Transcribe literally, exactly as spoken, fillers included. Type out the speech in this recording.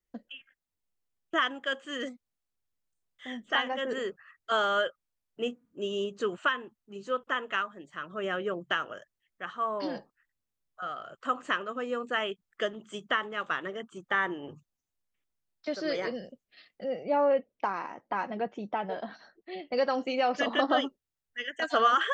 三个字，嗯，三个字。三个字。呃，你你煮饭，你做蛋糕很常会要用到的，然后呃，通常都会用在跟鸡蛋，要把那个鸡蛋就是怎么样？嗯嗯，要打打那个鸡蛋的那个东西叫什对对对，么？那个叫什么？